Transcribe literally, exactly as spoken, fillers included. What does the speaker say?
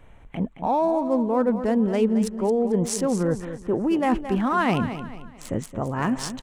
and all the Lord of Dunlavin's gold and silver that we left behind, says the last.